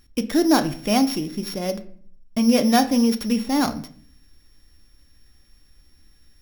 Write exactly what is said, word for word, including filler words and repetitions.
"It could not be fancies," he said, "and yet nothing is to be found."